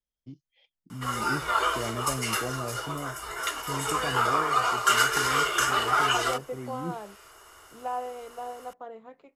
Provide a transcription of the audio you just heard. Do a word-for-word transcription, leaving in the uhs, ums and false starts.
Y uff, qué vaina tan incómoda. Es como gente tan boba que tiene que ver, que se Ya, debe ya entender, sé pero y, cuál. La de la de la pareja que